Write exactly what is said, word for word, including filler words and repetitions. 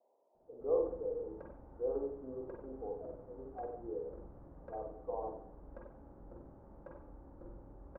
In those days, very few people had any idea about astronomy.